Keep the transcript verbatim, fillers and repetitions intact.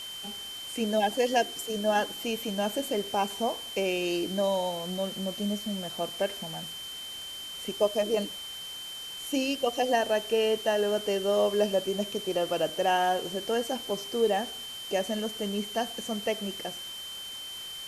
Si no haces la, si no, ha- sí, si no haces el paso, eh, no, no, no tienes un mejor performance. Si coges bien, si coges la raqueta, luego te doblas, la tienes que tirar para atrás, o sea, todas esas posturas que hacen los tenistas son técnicas.